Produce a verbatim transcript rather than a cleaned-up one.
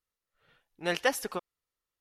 nel test